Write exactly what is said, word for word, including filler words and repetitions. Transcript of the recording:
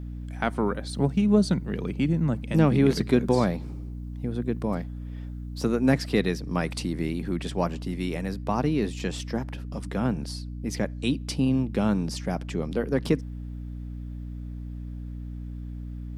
Avarice. Well, he wasn't really. He didn't like. No, he was a good kids. boy. He was a good boy. So the next kid is Mike T V, who just watches T V, and his body is just strapped of guns. He's got eighteen guns strapped to him. They're, they're kids.